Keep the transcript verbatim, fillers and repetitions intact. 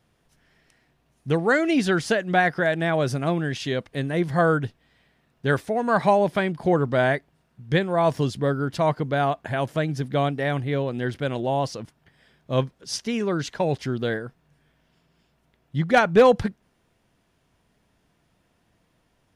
The Rooneys are sitting back right now as an ownership, and they've heard their former Hall of Fame quarterback, Ben Roethlisberger, talk about how things have gone downhill and there's been a loss of, of Steelers culture there. You've got Bill P-